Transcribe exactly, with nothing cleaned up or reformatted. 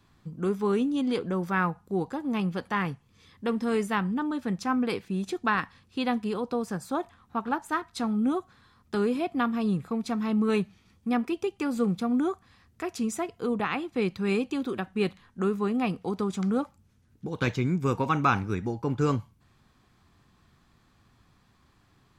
đối với nhiên liệu đầu vào của các ngành vận tải, đồng thời giảm năm mươi phần trăm lệ phí trước bạ khi đăng ký ô tô sản xuất hoặc lắp ráp trong nước tới hết năm hai nghìn không trăm hai mươi, nhằm kích thích tiêu dùng trong nước, các chính sách ưu đãi về thuế tiêu thụ đặc biệt đối với ngành ô tô trong nước. Bộ Tài chính vừa có văn bản gửi Bộ Công Thương